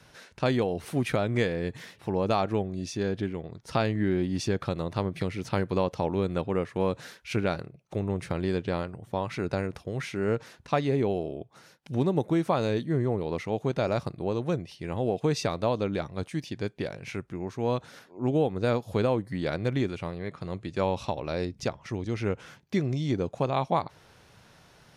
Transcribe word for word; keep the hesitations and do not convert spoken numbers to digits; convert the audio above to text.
他有赋权给普罗大众一些这种参与一些可能他们平时参与不到讨论的，或者说施展公众权力的这样一种方式，但是同时他也有不那么规范的运用，有的时候会带来很多的问题。然后我会想到的两个具体的点是，比如说如果我们再回到语言的例子上，因为可能比较好来讲述，就是定义的扩大化。